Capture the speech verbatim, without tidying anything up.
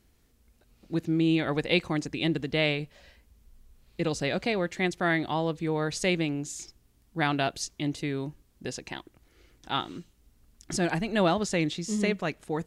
with me or with Acorns at the end of the day, it'll say, okay, we're transferring all of your savings roundups into this account. Um, so I think Noelle was saying she's mm-hmm. saved like four